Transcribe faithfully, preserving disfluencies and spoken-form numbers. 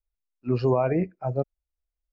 l'usuari ha de